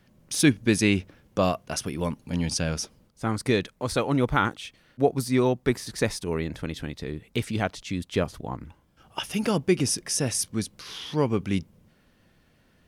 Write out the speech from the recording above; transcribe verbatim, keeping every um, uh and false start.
Super busy, but that's what you want when you're in sales. Sounds good. Also, on your patch, what was your big success story in twenty twenty-two, if you had to choose just one? I think our biggest success was probably